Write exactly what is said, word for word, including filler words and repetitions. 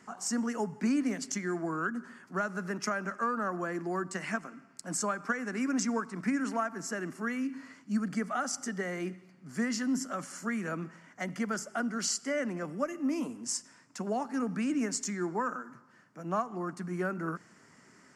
uh, simply obedience to your word rather than trying to earn our way, Lord, to heaven. And so I pray that even as you worked in Peter's life and set him free, you would give us today visions of freedom and give us understanding of what it means to walk in obedience to your word, but not, Lord, to be under